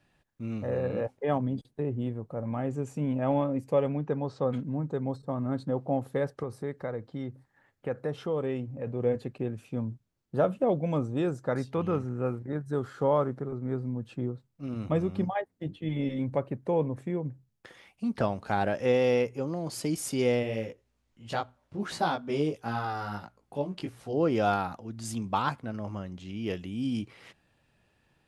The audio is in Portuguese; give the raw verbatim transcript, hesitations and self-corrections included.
Uhum. É realmente terrível, cara. Mas, assim, é uma história muito emocion... muito emocionante, né? Eu confesso pra você, cara, que, que até chorei é, durante aquele filme. Já vi algumas vezes, cara, e todas Sim. as vezes eu choro e pelos mesmos motivos. Mas o que Uhum. mais que te impactou no filme? Então, cara, é, eu não sei se é já por saber a, como que foi a, o desembarque na Normandia ali,